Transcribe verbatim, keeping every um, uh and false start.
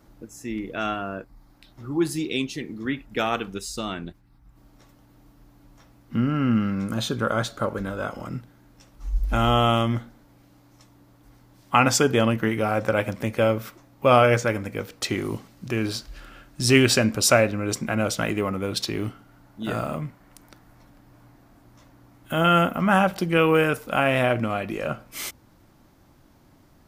Let's see. Uh, who was the ancient Greek god of the sun? Hmm. I should. I should probably know that one. Um. Honestly, the only Greek god that I can think of. Well, I guess I can think of two. There's Zeus and Poseidon, but it's, I know it's not either one of those two. Yeah. Um, uh, I'm gonna have to go with. I have no idea.